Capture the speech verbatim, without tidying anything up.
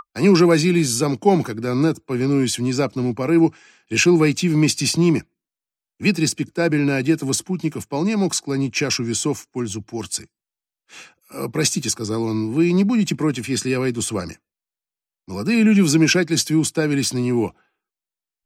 Они уже возились с замком, когда Нед, повинуясь внезапному порыву, решил войти вместе с ними. Вид респектабельно одетого спутника вполне мог склонить чашу весов в пользу порции. «Простите», — сказал он, — «вы не будете против, если я войду с вами?» Молодые люди в замешательстве уставились на него.